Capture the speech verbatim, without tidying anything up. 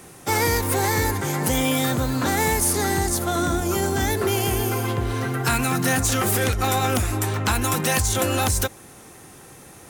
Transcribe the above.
Heaven, they have a message for you and me. I know that you feel all, I know that you're lost.